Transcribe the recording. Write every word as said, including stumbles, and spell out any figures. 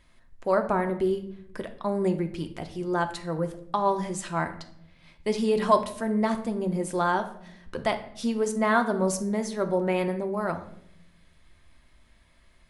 Poor Barnaby could only repeat that he loved her with all his heart, that he had hoped for nothing in his love, but that he was now the most miserable man in the world.